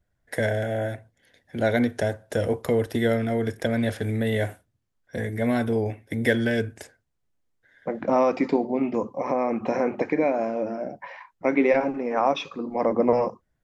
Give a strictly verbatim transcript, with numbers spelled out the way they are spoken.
ك الأغاني بتاعت أوكا وأورتيجا من أول التمانية في المية. الجماعة دول الجلاد. اه تيتو وبندق، اه انت انت كده راجل يعني عاشق للمهرجانات.